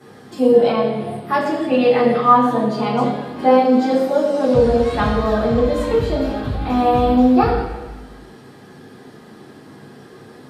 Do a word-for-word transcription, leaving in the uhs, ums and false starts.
YouTube and how to create an awesome channel, then just look for the links down below in the description. And yeah.